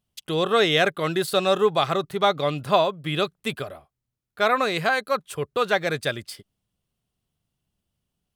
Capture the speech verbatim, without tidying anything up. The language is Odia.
ଷ୍ଟୋରର ଏୟାର କଣ୍ଡିସନରରୁ ବାହାରୁଥିବା ଗନ୍ଧ ବିରକ୍ତିକର, କାରଣ ଏହା ଏକ ଛୋଟ ଜାଗାରେ ଚାଲିଛି।